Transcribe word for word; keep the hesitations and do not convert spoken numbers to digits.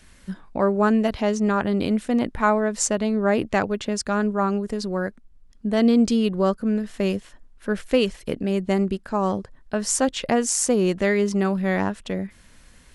or one that has not an infinite power of setting right that which has gone wrong with his work, then indeed welcome the faith, for faith it may then be called, of such as say there is no hereafter.